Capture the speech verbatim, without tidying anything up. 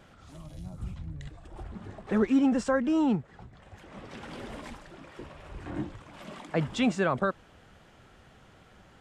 No, they're not eating it. They were eating the sardine. I jinxed it on purpose.